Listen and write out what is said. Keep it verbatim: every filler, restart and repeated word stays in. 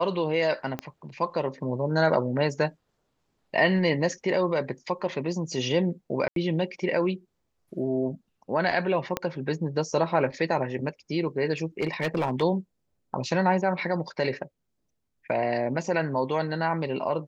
برضه هي انا بفك- بفكر في موضوع ان انا ابقى مميز ده، لان ناس كتير قوي بقت بتفكر في بيزنس الجيم، وبقى في جيمات كتير قوي. و... وانا قبل ما افكر في البيزنس ده الصراحه لفيت على جيمات كتير وابتديت اشوف ايه الحاجات اللي عندهم، علشان انا عايز اعمل حاجه مختلفه. فمثلا موضوع ان انا اعمل الارض